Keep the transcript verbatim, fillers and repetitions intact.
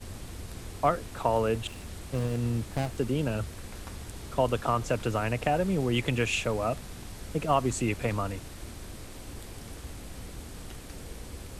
art college in Pasadena called the Concept Design Academy, where you can just show up. Like, obviously you pay money.